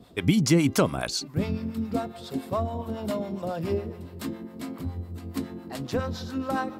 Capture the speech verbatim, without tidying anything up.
D J Thomas. Raindrops are falling on my head, and just like